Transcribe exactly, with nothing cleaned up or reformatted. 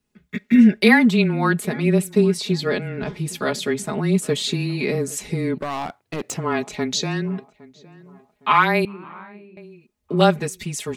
Erin Jean Ward sent me this piece. She's written a piece for us recently, so she is who brought it to my attention. I love this piece for